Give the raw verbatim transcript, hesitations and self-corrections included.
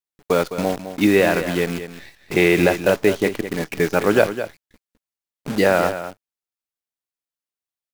puedas como idear bien eh, la estrategia que tienes que desarrollar. Ya